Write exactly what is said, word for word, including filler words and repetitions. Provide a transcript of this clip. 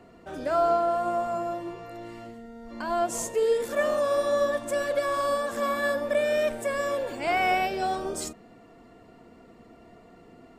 Long, as die grote dag aanbreekt en hij ons